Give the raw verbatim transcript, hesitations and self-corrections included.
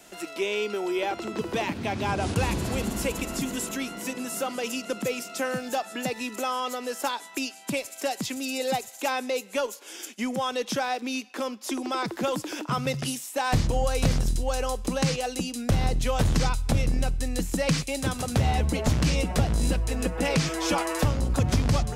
It's a game and we out through the back. I got a black whip, take it to the streets. In the summer heat, the bass turned up. Leggy blonde on this hot beat. Can't touch me like I make ghosts. You wanna try me, come to my coast. I'm an east side boy and this boy don't play. I leave mad jaws drop with nothing to say. And I'm a mad rich kid but nothing to pay. Sharp tongue cut you up.